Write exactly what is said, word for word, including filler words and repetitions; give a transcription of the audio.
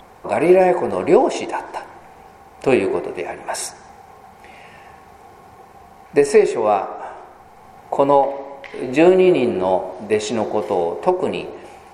ガリラヤ湖の漁師だったということであります。で、聖書はこのじゅうににんの弟子のことを特に